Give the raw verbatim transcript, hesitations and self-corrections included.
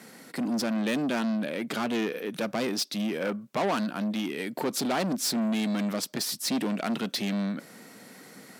in unseren Ländern äh, gerade dabei ist, die äh, Bauern an die äh, kurze Leine zu nehmen, was Pestizide und andere Themen